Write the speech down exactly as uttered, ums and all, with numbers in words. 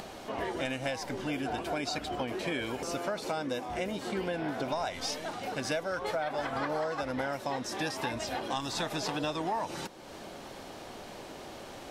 and it has completed the twenty-six point two. It's the first time that any human device has ever traveled more than a marathon's distance on the surface of another world.